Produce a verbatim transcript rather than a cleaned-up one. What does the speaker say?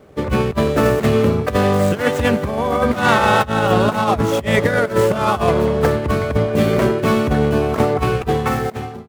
searching for my lost sugar salt.